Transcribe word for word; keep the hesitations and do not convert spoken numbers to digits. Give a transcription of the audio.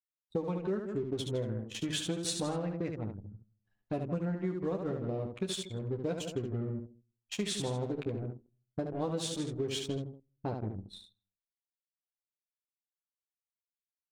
So when Gertrude was married, she stood smiling behind her, and when her new brother-in-law kissed her in the vestry room, she smiled again and honestly wished him happiness.